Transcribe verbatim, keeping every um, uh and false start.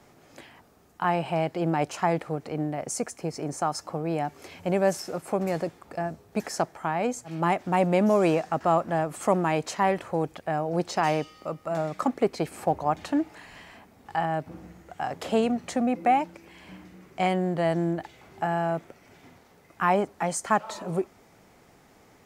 I had in my childhood in the sixties in South Korea, and it was for me a uh, big surprise. My, my memory about uh, from my childhood, uh, which I uh, completely forgotten, uh, uh, came to me back, and then uh, I I start re